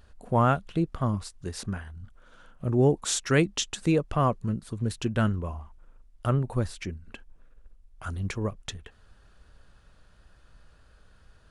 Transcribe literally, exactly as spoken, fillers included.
quietly past this man, and walked straight to the apartments of Mister Dunbar, unquestioned, uninterrupted.